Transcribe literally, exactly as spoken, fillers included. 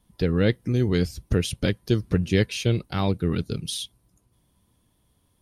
directly with perspective projection algorithms.